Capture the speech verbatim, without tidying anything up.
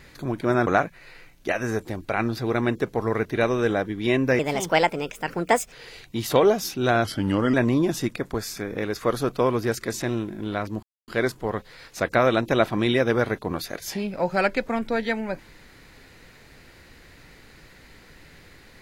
como que iban a hablar ya desde temprano, seguramente por lo retirado de la vivienda. Y de la escuela tenían que estar juntas. Y solas, la señora y la niña, así que pues el esfuerzo de todos los días que hacen las mujeres por sacar adelante a la familia debe reconocerse. Sí, ojalá que pronto haya un...